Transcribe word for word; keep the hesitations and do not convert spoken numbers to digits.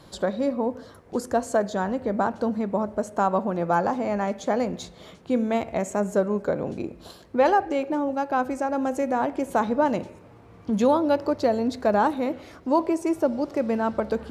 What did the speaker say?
रहे हो उसका सच जानने के बाद तुम्हें बहुत पछतावा होने वाला है। एंड आई चैलेंज कि मैं ऐसा ज़रूर करूँगी। वेल अब देखना होगा काफ़ी ज़्यादा मज़ेदार कि साहिबा ने जो अंगद को चैलेंज करा है वो किसी सबूत के बिना पर तो